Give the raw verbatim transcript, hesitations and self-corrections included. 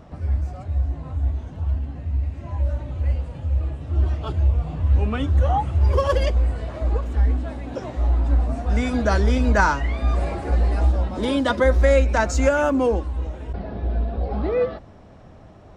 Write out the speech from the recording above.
Oh my God! Linda, linda! Linda, perfeita, te amo!